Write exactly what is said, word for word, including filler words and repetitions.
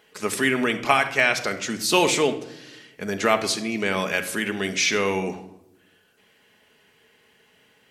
the Freedom Ring Podcast on Truth Social, and then drop us an email at freedom ring show